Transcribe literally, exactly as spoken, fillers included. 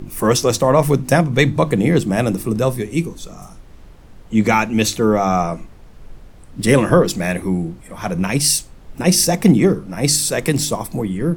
First, let's start off with Tampa Bay Buccaneers, man, and the Philadelphia Eagles. Uh, you got Mister Uh, Jalen Hurts, man, who you know, had a nice, nice second year, nice second sophomore year.